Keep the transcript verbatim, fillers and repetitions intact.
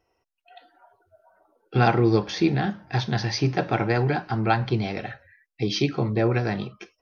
La rodopsina es necessita per veure en blanc i negre, així com veure de nit.